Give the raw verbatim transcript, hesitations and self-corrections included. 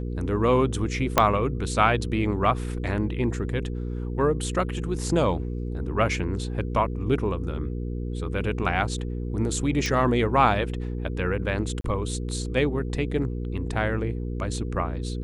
and the roads which he followed, besides being rough and intricate, were obstructed with snow, and the Russians had thought little of them, so that at last, when the Swedish army arrived at their advanced posts, they were taken entirely by surprise.